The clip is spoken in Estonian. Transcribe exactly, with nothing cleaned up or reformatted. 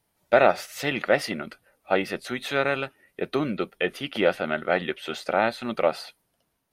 Pärast selg väsinud, haised suitsu järele ja tundub, et higi asemel väljub sust rääsunud rasv.